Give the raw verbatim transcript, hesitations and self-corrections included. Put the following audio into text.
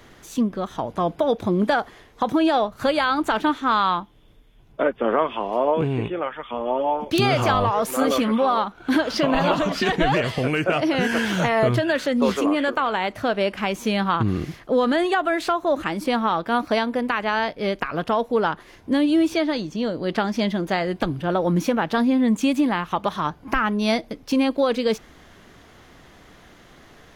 性格好到爆棚的好朋友何洋，早上好。哎，早上好，欣欣老师好。别叫老师行不？盛楠老师脸红了一下。哎，真的是你今天的到来特别开心哈。嗯、我们要不然稍后寒暄哈。刚刚何洋跟大家呃打了招呼了，那因为线上已经有一位张先生在等着了，我们先把张先生接进来好不好？大年今天过这个。